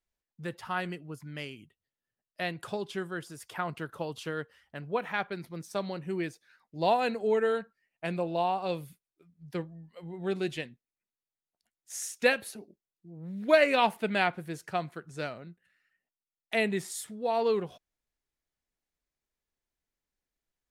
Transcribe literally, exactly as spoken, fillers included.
the time it was made, and culture versus counterculture, and what happens when someone who is law and order and the law of the religion steps way off the map of his comfort zone and is swallowed